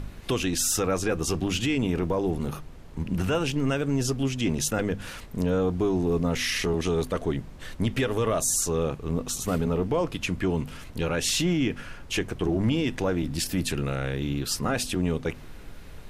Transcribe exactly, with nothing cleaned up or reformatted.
тоже из разряда заблуждений рыболовных. Да даже, наверное, не заблуждений. С нами был наш уже такой не первый раз с нами на рыбалке чемпион России, человек, который умеет ловить действительно, и снасти у него такие.